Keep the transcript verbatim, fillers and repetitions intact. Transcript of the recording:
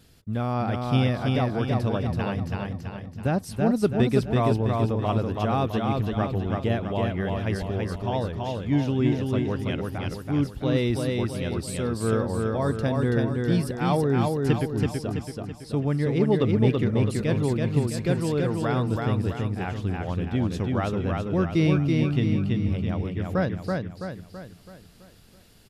No, no, I can't. I got work until like nine, nine, nine. That's one of the biggest problems with a lot of the jobs that you can probably get while you're in high school or college. Usually, it's like working at a fast food place, working as a server or bartender. These hours typically suck. So when you're able to make your own schedule, you can schedule it around the things that you actually want to do. So rather than working, you can hang out with your friends.